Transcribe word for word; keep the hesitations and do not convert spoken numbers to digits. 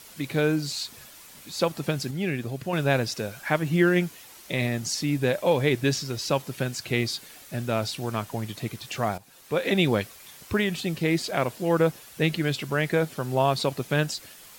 because self-defense immunity, the whole point of that is to have a hearing and see that, oh, hey, this is a self-defense case, and thus we're not going to take it to trial. But anyway, pretty interesting case out of Florida. Thank you, Mister Branca from Law of Self-Defense.